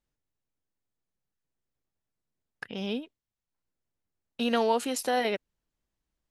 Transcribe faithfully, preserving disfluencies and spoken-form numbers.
Ok. ¿Y no hubo fiesta de...